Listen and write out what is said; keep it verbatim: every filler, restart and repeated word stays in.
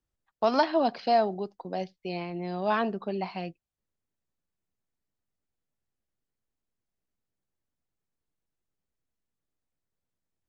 والله هو كفاية وجودكم، بس يعني هو عنده كل حاجة.